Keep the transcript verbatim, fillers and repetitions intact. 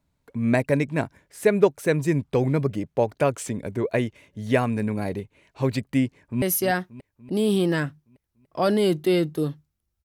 ꯃꯦꯀꯥꯅꯤꯛꯅ ꯁꯦꯝꯗꯣꯛ-ꯁꯦꯝꯖꯤꯟ ꯇꯧꯅꯕꯒꯤ ꯄꯥꯎꯇꯥꯛꯁꯤꯡ ꯑꯗꯨ ꯑꯩ ꯌꯥꯝꯅ ꯅꯨꯡꯉꯥꯏꯔꯦ꯫ ꯍꯧꯖꯤꯛꯇꯤ